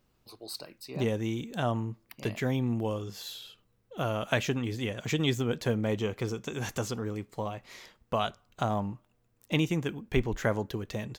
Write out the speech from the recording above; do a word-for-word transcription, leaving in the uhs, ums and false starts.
multiple states. Yeah. Yeah. The um the yeah. dream was uh I shouldn't use yeah I shouldn't use the term major because it that doesn't really apply, but um anything that people traveled to attend.